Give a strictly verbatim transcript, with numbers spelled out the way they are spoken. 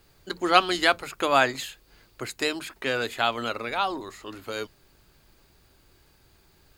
de posar menjar pels cavalls, pels temps que deixaven els regalos, els feien